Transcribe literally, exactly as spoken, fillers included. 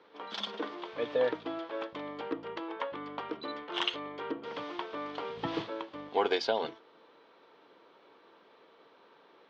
Right there. What are they selling?